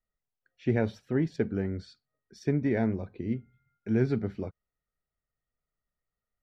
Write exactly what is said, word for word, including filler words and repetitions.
She has three siblings: Cindy Ann Lucky, Elizabeth Lucky,